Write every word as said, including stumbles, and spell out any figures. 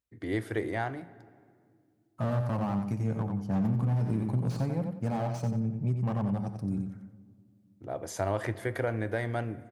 بيفرق يعني؟ اه طبعا كتير قوي، يعني ممكن واحد يكون قصير يلعب احسن من مية مره من واحد طويل. لا بس انا واخد فكرة ان دايما